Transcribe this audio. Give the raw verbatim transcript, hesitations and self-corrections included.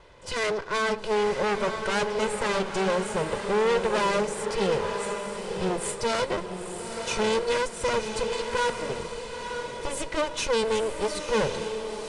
Time arguing over godless ideas and old wives' tales. Instead, train yourself to be godly. Physical training is good,